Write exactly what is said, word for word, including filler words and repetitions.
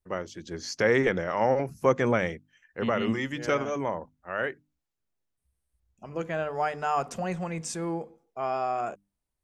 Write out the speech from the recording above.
Everybody should just stay in their own fucking lane. Everybody mm-hmm. leave each yeah. other alone. All right. I'm looking at it right now. twenty twenty-two. Uh,